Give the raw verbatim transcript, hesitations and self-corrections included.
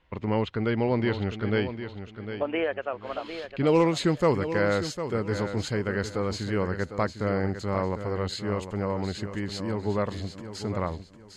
Bartomeu Escandell, molt bon dia, senyor Escandell. Bon dia, què tal, com anem? Quina valoració en feu d'aquesta, des del Consell, d'aquesta decisió, d'aquest pacte entre la Federació Espanyola de Municipis i el Govern Central?